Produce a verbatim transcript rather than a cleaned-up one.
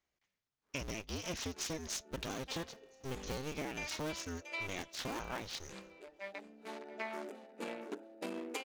Energieeffizienz bedeutet, mit weniger Ressourcen mehr zu erreichen.